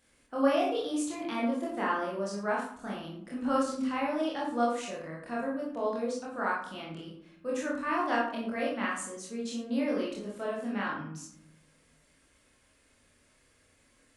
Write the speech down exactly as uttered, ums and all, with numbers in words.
Away at the eastern end of the valley was a rough plain, composed entirely of loaf sugar covered with boulders of rock candy, which were piled up in great masses reaching nearly to the foot of the mountains.